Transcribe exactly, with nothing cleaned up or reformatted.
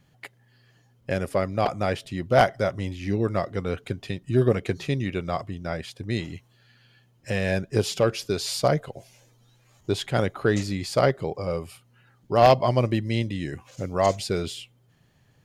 And if I'm not nice to you back, that means you're not going to continue, you're going to continue to not be nice to me. And it starts this cycle, this kind of crazy cycle of, Rob, I'm going to be mean to you. And Rob says,